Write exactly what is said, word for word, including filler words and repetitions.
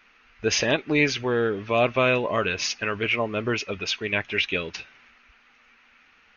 The Santleys were vaudeville artists and original members of the Screen Actors Guild.